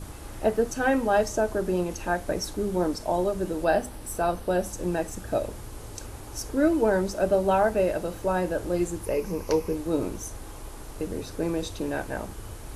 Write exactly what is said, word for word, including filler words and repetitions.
At the time, livestock were being attacked by screwworms all over the west, southwest, and Mexico. Screwworms are the larvae of a fly that lays its eggs in open wounds. If you're squeamish, tune out now.